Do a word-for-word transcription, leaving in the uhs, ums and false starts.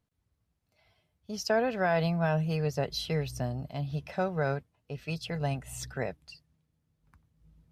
He started writing while he was at Shearson, and he co-wrote a feature-length script.